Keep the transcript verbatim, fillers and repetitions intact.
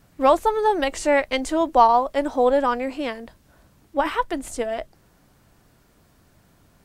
Roll some of the mixture into a ball and hold it on your hand. What happens to it?